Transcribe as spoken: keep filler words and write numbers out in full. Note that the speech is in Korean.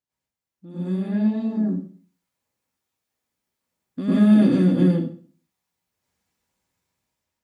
음. 음음음.